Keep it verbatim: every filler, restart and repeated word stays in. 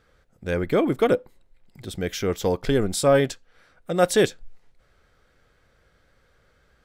There we go, we've got it. Just make sure it's all clear inside, and that's it.